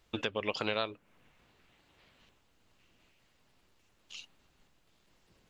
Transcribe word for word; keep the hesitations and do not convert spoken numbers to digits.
por lo general.